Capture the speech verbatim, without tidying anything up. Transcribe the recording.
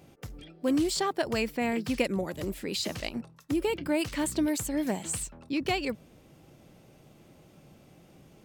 When you shop at Wayfair, you get more than free shipping. You get great customer service. You get your